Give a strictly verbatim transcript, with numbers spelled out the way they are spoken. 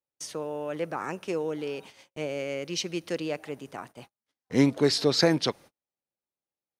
presso le banche o le eh, ricevitorie accreditate. E in questo senso